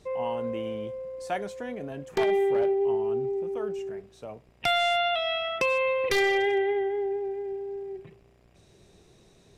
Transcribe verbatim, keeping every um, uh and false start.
on the second string and then twelfth fret on the third string. So.